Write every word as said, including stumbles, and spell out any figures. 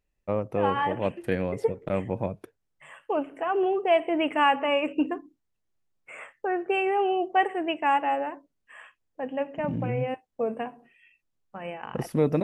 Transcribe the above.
वो तो यार बहुत फेमस होता है, बहुत। उसका मुंह कैसे दिखाता है इतना, उसके एकदम ऊपर से दिखा रहा था। मतलब क्या हम्म, बढ़िया वो था। ओ यार। उसमें होता